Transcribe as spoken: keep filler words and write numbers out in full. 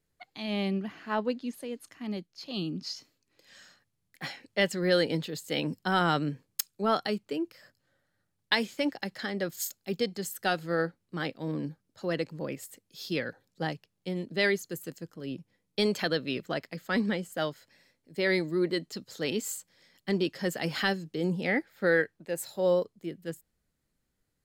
And how would you say it's kind of changed? It's really interesting. Um, well, I think I think I kind of I did discover my own poetic voice here, like in very specifically in Tel Aviv. Like I find myself very rooted to place, and because I have been here for this whole the, this